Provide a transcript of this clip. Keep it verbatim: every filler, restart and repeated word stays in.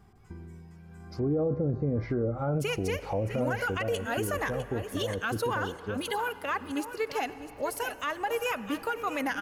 主要正信是安土桃山时代的相互取代之后。